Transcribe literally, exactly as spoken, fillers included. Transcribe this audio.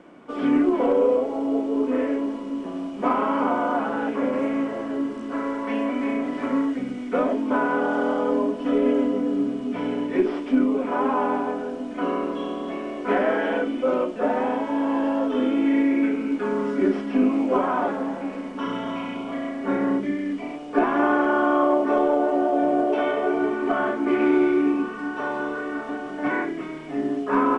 You hold in my hand. The mountain is too high, and the valley is too wide. Down on my knees, I